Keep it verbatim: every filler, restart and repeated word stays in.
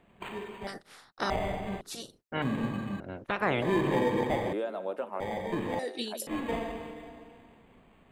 呃，记。嗯嗯嗯，大概原因呢？我正好。